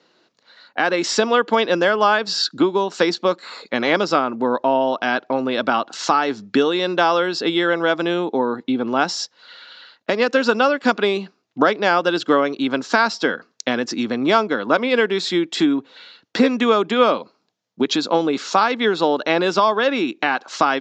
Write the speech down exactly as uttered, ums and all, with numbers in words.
At a similar point in their lives, Google, Facebook, and Amazon were all at only about five billion dollars a year in revenue, or even less. And yet there's another company right now that is growing even faster, and it's even younger. Let me introduce you to Pinduoduo, which is only five years old and is already at five